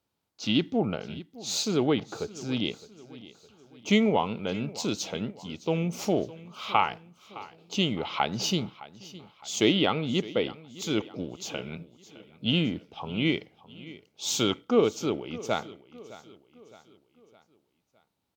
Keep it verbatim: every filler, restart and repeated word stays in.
即不能，是未可知也。君王能自成以东赴海，近与韩信；隋阳以北至古城，以与彭越，使各自为战。